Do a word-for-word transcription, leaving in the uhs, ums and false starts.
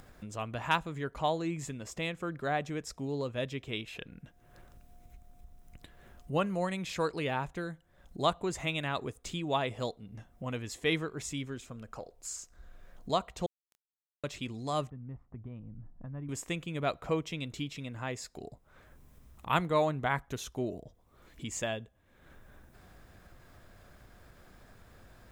on behalf of your colleagues in the Stanford Graduate School of Education. One morning shortly after, Luck was hanging out with T Y. Hilton, one of his favorite receivers from the Colts. Luck told him how much he loved and missed the game, and that he was thinking about coaching and teaching in high school. "I'm going back to school," he said.